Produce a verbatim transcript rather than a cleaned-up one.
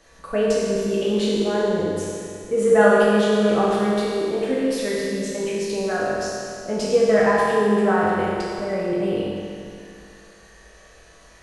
Acquainted with the ancient monuments, Isabel occasionally offered to introduce her to these interesting relics and to give their afternoon drive an antiquarian aid.